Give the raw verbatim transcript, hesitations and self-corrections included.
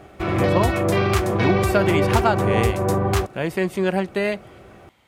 그래서 외국 기사들이 사가 돼. 라이센싱을 할 때